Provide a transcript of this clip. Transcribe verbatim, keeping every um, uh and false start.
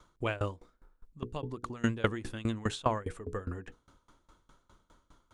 Well, the public learned everything and were sorry for Bernard.